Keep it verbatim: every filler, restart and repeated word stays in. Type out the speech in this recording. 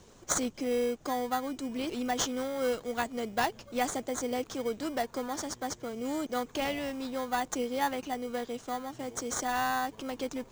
C'est que quand on va redoubler, imaginons euh, on rate notre bac, il y a certains élèves qui redoublent, ben, comment ça se passe pour nous, dans quel milieu on va atterrir avec la nouvelle réforme en fait, c'est ça qui m'inquiète le plus.